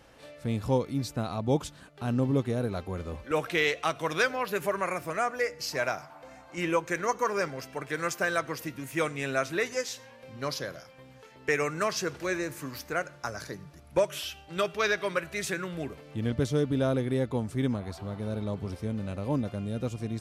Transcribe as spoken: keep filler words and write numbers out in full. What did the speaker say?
Feijóo insta a Vox a no bloquear el acuerdo. Lo que acordemos de forma razonable se hará. Y lo que no acordemos porque no está en la Constitución ni en las leyes, no se hará. Pero no se puede frustrar a la gente. Vox no puede convertirse en un muro. Y en el P S O E, Pilar Alegría confirma que se va a quedar en la oposición en Aragón. La candidata socialista